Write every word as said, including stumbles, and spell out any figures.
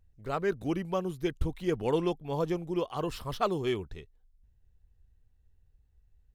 গ্রামের গরীব মানুষদের ঠকিয়ে বড়লোক মহাজনগুলো আরও শাঁসালো হয়ে ওঠে।